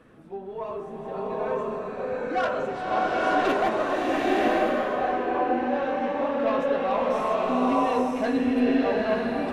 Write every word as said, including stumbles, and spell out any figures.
Wo, wo aus sind Sie angereist? Ja, das ist spannend. Die Podcaster raus, keine Filme, auch